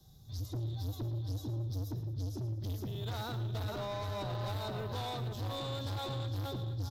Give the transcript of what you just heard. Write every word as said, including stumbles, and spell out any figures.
میمیرم در آدر با چونم